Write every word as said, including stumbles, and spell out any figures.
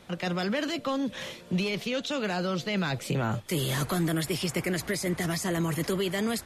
Valverde con dieciocho grados de máxima. Tía, cuando nos dijiste que nos presentabas al amor de tu vida, no esperaba